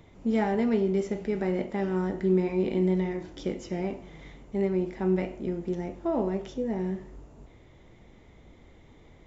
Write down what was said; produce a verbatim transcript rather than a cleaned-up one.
ya then when you disappear by that time I'll be married and then I have kids right and then when you come back you'll be like oh Aqilah